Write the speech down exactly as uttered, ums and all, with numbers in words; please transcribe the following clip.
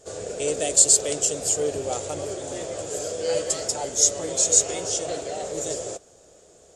Airbag suspension through to one hundred eighty ton spring suspension with a